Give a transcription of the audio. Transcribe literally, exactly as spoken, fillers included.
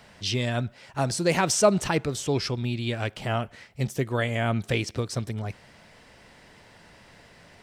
Jim. Um, so they have some type of social media account, Instagram, Facebook, something like that.